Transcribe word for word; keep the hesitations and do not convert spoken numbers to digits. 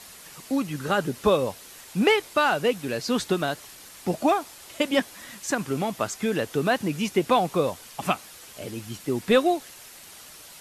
ou du gras de porc, mais pas avec de la sauce tomate. Pourquoi? Eh bien, simplement parce que la tomate n'existait pas encore. Enfin, elle existait au Pérou,